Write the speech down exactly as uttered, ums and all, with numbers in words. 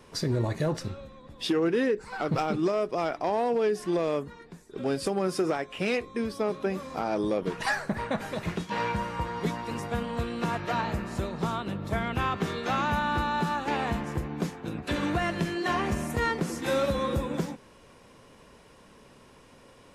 singer like Elton. Sure did. I, I love, I always love when someone says I can't do something, I love it. We can spend the night right, so honey, turn out the lights and do it nice and slow.